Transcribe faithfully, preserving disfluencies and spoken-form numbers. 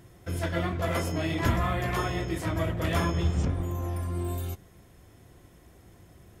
सकलं परस्मै नारायणायति समर्पयामि।